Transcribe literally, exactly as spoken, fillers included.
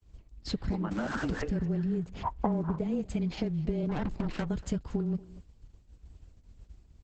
شكرا دكتور وليد. بداية نحب نعرف من حضرتك والم...